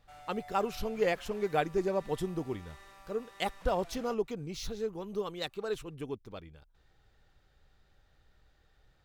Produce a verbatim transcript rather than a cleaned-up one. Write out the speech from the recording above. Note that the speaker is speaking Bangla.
আমি কারুর সঙ্গে একসঙ্গে গাড়িতে যাওয়া পছন্দ করি না, কারণ একটা অচেনা লোকের নিঃশ্বাসের গন্ধ আমি একেবারে সহ্য করতে পারি না।